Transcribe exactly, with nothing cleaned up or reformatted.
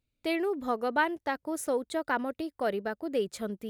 ତେଣୁ ଭଗବାନ୍ ତାକୁ ଶୌଚ କାମଟି କରିବାକୁ ଦେଇଛନ୍ତି ।